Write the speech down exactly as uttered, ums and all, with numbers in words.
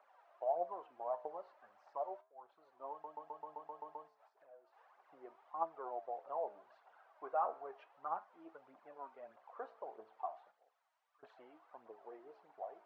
all those marvelous and subtle forces known as the imponderable elements, without which not even the inorganic crystal is possible, proceed from the rays of light